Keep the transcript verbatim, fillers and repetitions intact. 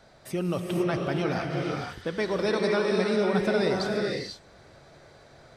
Nocturna española. Pepe Cordero, ¿qué tal? Bienvenido, buenas tardes.